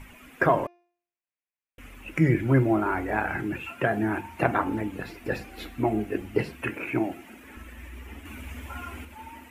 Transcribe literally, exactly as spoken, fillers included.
Cold. Excuse moi mon langage, mais je suis tanné en tabarnak de ce monde de destruction.